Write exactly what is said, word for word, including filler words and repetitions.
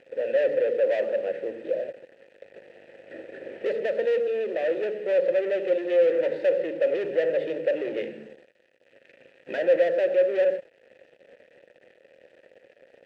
नए सिरे से वाक़ करना शुरू किया है। इस मसले की नौइयत को समझने के लिए एक मुख्तसर सी तमहीद जहन नशीन कर लीजिए। मैंने जैसा कि अभी